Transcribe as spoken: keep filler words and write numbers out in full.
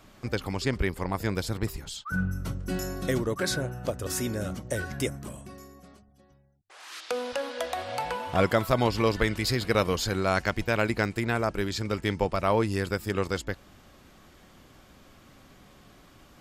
Antes, como siempre, información de servicios. Eurocasa patrocina El Tiempo. Alcanzamos los veintiséis grados en la capital alicantina. La previsión del tiempo para hoy es de cielos despejados.